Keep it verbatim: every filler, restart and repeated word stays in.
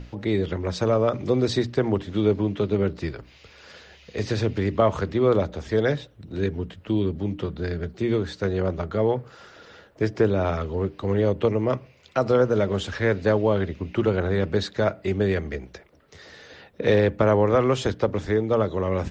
aquí de reemplazar donde existen multitud de puntos de vertido. Este es el principal objetivo de las actuaciones de multitud de puntos de vertido que se están llevando a cabo desde la comunidad autónoma a través de la Consejería de Agua, Agricultura, Ganadería, Pesca y Medio Ambiente. Eh, para abordarlo se está procediendo a la colaboración